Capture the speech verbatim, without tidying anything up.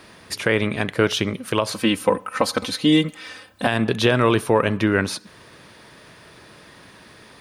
training and coaching philosophy for cross-country skiing and generally for endurance.